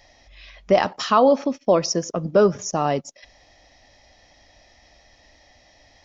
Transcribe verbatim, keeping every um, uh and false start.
There are powerful forces on both sides.